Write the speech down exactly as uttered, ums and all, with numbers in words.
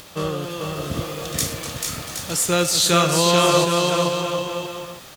پس از شهاب